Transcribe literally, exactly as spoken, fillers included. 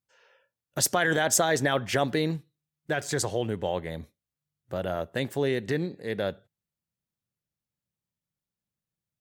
a spider that size now jumping, that's just a whole new ball game. But uh, thankfully it didn't. It uh,